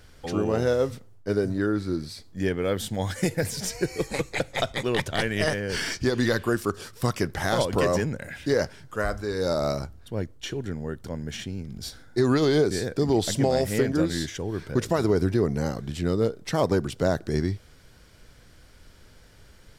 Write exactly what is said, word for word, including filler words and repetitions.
room I have, and then yours is... Yeah, but I have small hands, too. Little tiny hands. Yeah, but you got great for fucking pass, oh, bro. Oh, it gets in there. Yeah, grab the... Uh, That's why children worked on machines. It really is. Yeah. The little I small get my hands fingers. Under your shoulder pads. Which, by the way, they're doing now. Did you know that? Child labor's back, baby.